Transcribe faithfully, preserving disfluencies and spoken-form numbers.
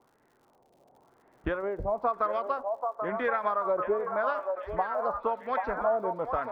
ఇరవై ఏడు సంవత్సరాల తర్వాత ఎన్టీ రామారావు గారి పేరు మీద స్మారక స్తూపం చిహ్నం నిర్మిస్తాను.